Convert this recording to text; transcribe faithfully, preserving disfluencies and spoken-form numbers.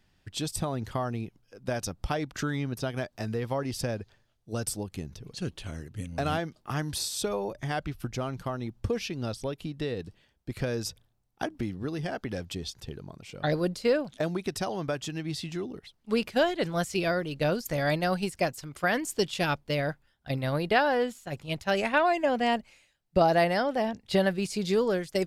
We're just telling Carney that's a pipe dream. It's not gonna, and they've already said, let's look into it. I'm so tired of being. And right. I'm I'm so happy for John Carney pushing us like he did, because I'd be really happy to have Jason Tatum on the show. I would too. And we could tell him about Genovese Jewelers. We could, unless he already goes there. I know he's got some friends that shop there. I know he does. I can't tell you how I know that, but I know that. Genovese Jewelers, they've